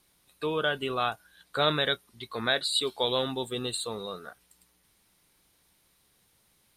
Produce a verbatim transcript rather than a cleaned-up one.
Directora de la Cámara de Comercio Colombo-Venezolana.